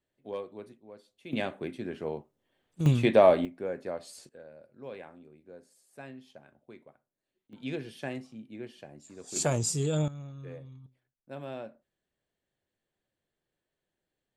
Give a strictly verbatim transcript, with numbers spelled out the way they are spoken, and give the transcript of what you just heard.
我我这我去年回去的时候，去到一个叫呃洛阳有一个三陕会馆，一个是山西，一个是陕西的会馆。陕西，嗯，对。那么